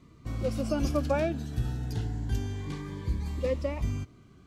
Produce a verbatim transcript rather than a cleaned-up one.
This is the son of a bird. Jaja.